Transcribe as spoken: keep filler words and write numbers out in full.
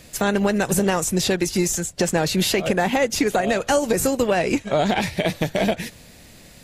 fan, and when that was announced in the Showbiz News just now, she was shaking her head. She was like, no, Elvis all the way.